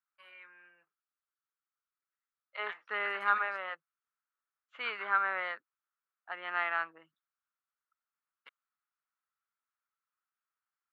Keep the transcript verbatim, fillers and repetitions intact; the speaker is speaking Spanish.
Em, este, déjame ver. Sí, déjame ver. Ariana Grande.